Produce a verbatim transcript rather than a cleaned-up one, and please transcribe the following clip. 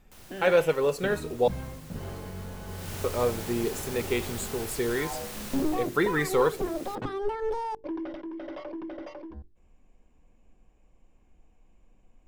Mm. Hi, best ever listeners. Welcome of the Syndication School series, a free resource.